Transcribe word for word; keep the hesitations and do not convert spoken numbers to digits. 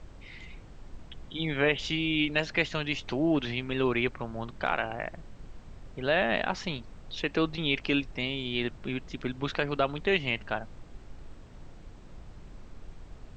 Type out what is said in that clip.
investe nessa questão de estudos e melhoria para o mundo, cara. É, ele é assim, você ter o dinheiro que ele tem e ele, e, tipo, ele busca ajudar muita gente, cara.